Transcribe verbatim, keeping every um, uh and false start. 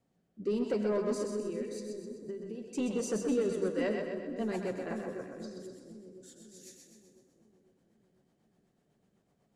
The integral disappears, the dt disappears with it, then I get f of x.